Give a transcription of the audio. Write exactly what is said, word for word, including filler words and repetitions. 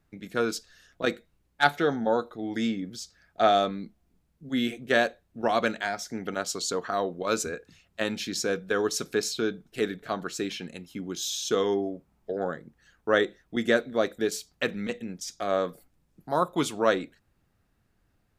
because, like, after Mark leaves, um, we get Robin asking Vanessa, so how was it? And she said there was sophisticated conversation and he was so boring, right? We get, like, this admittance of Mark was right.